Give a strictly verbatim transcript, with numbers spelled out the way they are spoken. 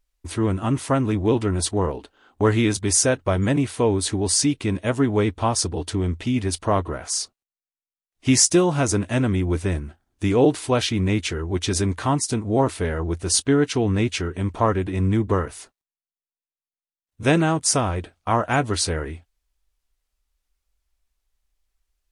through an unfriendly wilderness world, where he is beset by many foes who will seek in every way possible to impede his progress. He still has an enemy within, the old fleshy nature which is in constant warfare with the spiritual nature imparted in new birth. Then outside, our adversary,